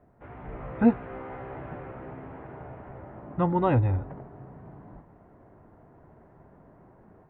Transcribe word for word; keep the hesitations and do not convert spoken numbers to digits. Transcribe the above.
え？なんもないよね。